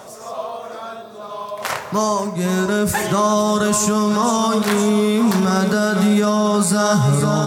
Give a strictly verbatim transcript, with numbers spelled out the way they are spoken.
ما گرفتار شماییم مدد یا زهرا.